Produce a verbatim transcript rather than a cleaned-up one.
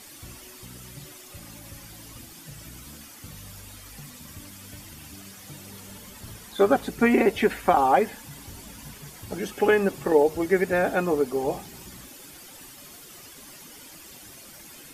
So that's a P H of five. I'm just pulling the probe, we'll give it a, another go.